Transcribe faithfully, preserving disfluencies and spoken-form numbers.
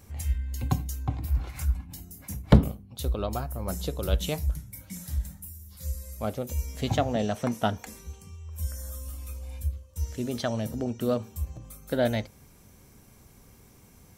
Trước của lò bát và mặt trước của lò chép. Và chỗ phía trong này là phân tần. Phía bên trong này có bông tương. Cái đời này